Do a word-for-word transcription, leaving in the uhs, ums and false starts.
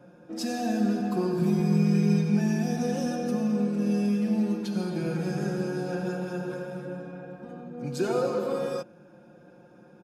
चैन को भी मेरे तुमने यूं ठगा है जब